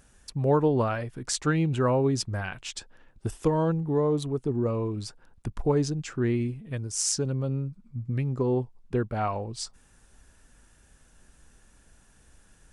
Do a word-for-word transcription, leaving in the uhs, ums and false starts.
It's mortal life. Extremes are always matched. The thorn grows with the rose. The poison tree and the cinnamon mingle their boughs.